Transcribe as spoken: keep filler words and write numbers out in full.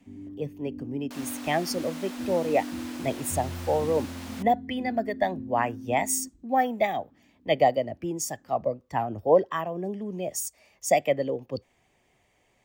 Ethnic Communities Council of Victoria ng isang forum na pinamagatang Why Yes, Why Now, nagaganapin sa Coburg Town Hall araw ng Lunes sa ikadalawamput